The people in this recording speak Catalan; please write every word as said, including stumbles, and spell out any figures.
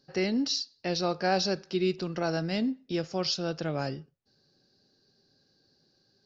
tens és el que has adquirit honradament i a força de treball.